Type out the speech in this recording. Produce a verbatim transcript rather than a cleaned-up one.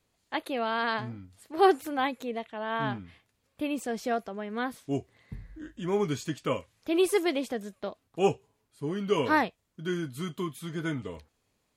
秋はスポーツの秋だから、うん、テニスをしようと思います。お、今までしてきた？テニス部でした、ずっと。あ、そういうんだ。はい。で、ずっと続けてんだ。